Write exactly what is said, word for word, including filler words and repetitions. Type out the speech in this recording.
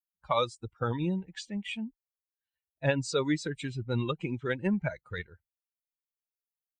caused the Permian extinction. And so researchers have been looking for an impact crater.